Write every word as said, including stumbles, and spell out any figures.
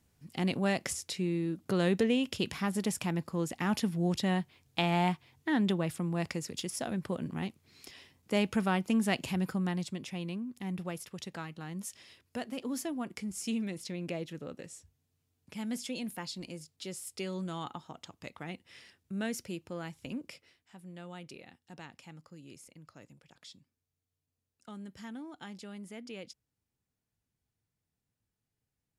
and it works to globally keep hazardous chemicals out of water, air, and away from workers, which is so important, right? They provide things like chemical management training and wastewater guidelines, but they also want consumers to engage with all this. Chemistry in fashion is just still not a hot topic, right? Most people, I think, have no idea about chemical use in clothing production. On the panel, I joined Z D H